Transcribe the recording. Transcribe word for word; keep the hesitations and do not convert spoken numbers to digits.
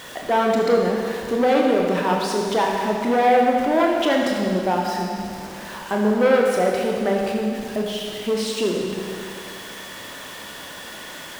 Down to dinner, the lady of the house said Jack had the air of a born gentleman about him, and the Lord said he'd make him a, his steward.